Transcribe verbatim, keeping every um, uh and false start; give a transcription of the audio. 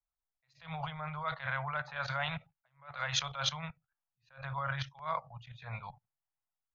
Heze mugimenduak erregulatzeaz gain, hainbat gaixotasun izateko arriskua gutxitzen du.